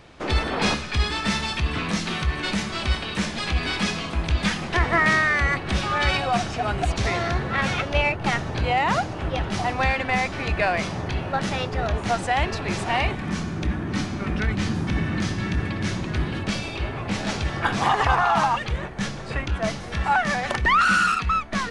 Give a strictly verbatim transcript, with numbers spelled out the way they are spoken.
Where are you off to on this trip? Um, America. Yeah? Yep. And where in America are you going? Los Angeles. Los Angeles, hey? Drink. Cheap taxi. Okay.